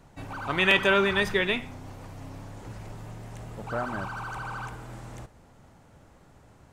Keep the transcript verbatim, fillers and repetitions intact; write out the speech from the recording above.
A mina entrou ali na esquerda, hein? Acompanhamento.